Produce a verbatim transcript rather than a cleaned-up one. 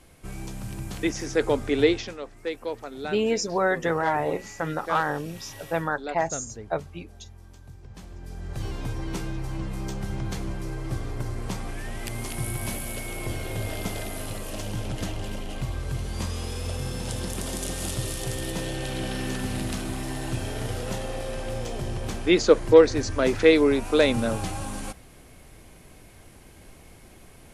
This is a compilation of takeoff and landing. These were derived from the arms of the Marquess of Bute. This, of course, is my favorite plane now.